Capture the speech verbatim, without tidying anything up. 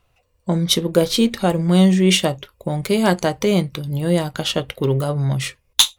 Omu kibuga kyaitu harimu enju ishatu kwonka eya taata ento niyo yakashatu kuruga bumosho.